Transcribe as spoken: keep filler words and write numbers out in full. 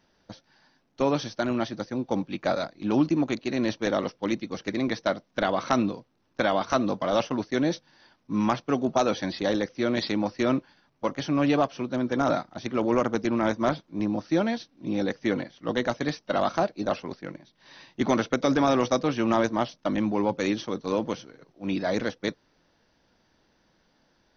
Todos están en una situación complicada y lo último que quieren es ver a los políticos que tienen que estar trabajando, trabajando para dar soluciones, más preocupados en si hay elecciones, si hay moción, porque eso no lleva absolutamente nada. Así que lo vuelvo a repetir una vez más, ni mociones ni elecciones. Lo que hay que hacer es trabajar y dar soluciones. Y con respecto al tema de los datos, yo una vez más también vuelvo a pedir sobre todo pues unidad y respeto.